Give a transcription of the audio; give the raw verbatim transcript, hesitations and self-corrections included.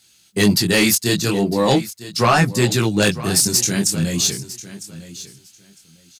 In today's digital world, drive digital-led business transformation.